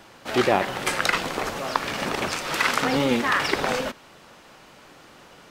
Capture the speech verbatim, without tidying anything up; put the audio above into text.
Tidak. Ini